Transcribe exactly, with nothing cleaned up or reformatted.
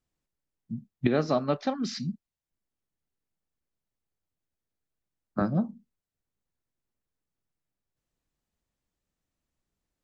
Biraz anlatır mısın? Hı hı.